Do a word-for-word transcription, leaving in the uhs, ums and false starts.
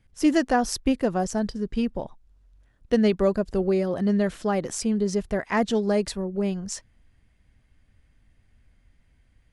See that thou speak of us unto the people." Then they broke up the wheel, and in their flight it seemed as if their agile legs were wings.